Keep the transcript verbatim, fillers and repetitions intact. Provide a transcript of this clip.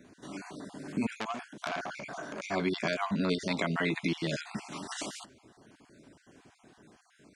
You know what, I, I, Abby, I don't really think I'm ready to be yet.